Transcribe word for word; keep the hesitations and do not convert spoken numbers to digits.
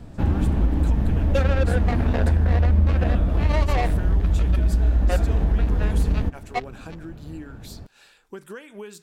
After one hundred years. With great wisdom